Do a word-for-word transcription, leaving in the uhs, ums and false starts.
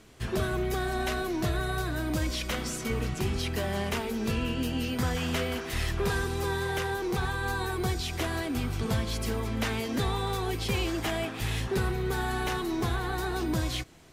Мама, мамочка, сердечко ранимое. Мама, мамочка, не плачь темной ноченькой. Мама, мамочка.